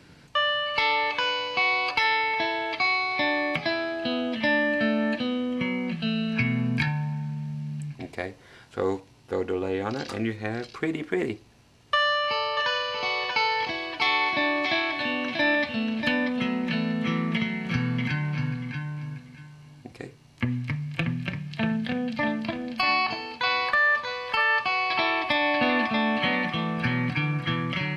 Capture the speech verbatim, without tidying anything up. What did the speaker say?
Okay, so go delay on it and you have Pretty Pretty. Okay.